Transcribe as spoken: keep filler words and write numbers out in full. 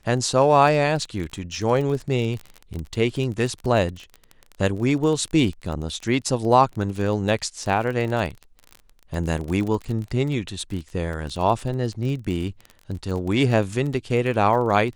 And so I ask you to join with me in taking this pledge that we will speak on the streets of Lockmanville next Saturday night, and that we will continue to speak there as often as need be until we have vindicated our right